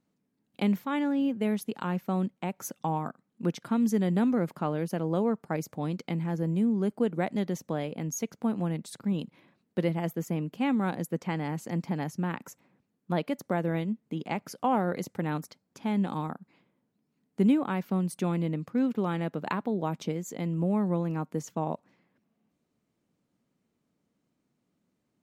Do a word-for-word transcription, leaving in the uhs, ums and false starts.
And finally, there's the iPhone X R, which comes in a number of colors at a lower price point and has a new liquid retina display and six point one inch screen, but it has the same camera as the ten S and ten S Max. Like its brethren, the X R is pronounced ten R. The new iPhones join an improved lineup of Apple Watches and more rolling out this fall.